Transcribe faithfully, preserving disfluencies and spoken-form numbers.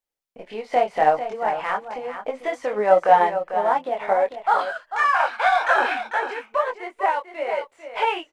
If you say so, do I have to? Is this a real gun? Will I get hurt? Oh, I just bought this outfit! Hey!